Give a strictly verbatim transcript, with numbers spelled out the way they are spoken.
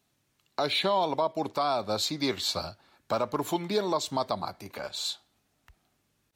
Això el va portar a decidir-se per aprofundir en les matemàtiques.